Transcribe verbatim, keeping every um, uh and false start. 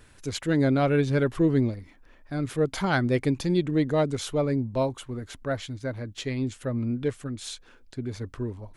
The stringer nodded his head approvingly, and for a time they continued to regard the swelling bulks with expressions that had changed from indifference to disapproval.